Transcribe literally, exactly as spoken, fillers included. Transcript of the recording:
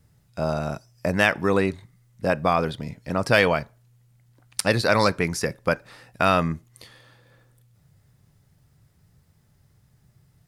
Uh, and that really, that bothers me. And I'll tell you why. I just, I don't like being sick, but, um,